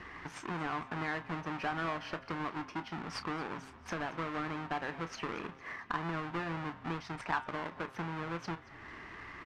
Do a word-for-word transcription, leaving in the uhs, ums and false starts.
you know, Americans in general, shifting what we teach in the schools so that we're learning better history. I know we're in the nation's capital, but some of your listeners